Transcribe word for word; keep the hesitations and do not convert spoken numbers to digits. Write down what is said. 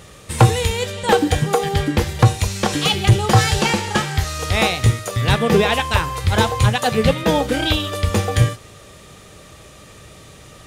Eh yang lumayan roh. Eh, lamun duwe anak ah, orang anak beli lemu, gering.